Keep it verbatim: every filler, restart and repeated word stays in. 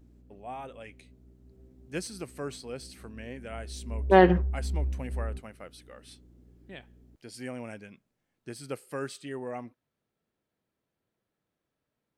a lot, like, this is the first list for me that I smoked. Good. I smoked twenty-four out of twenty-five cigars. Yeah. This is the only one I didn't. This is the first year where I'm